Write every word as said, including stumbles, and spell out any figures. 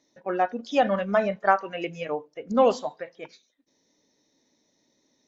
con la Turchia non è mai entrato nelle mie rotte, non lo so perché.